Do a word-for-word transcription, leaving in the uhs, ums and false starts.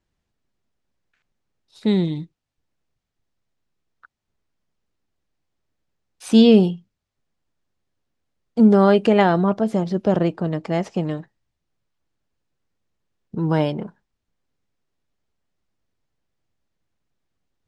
Hmm, sí, no, y que la vamos a pasar súper rico, no creas que no. Bueno.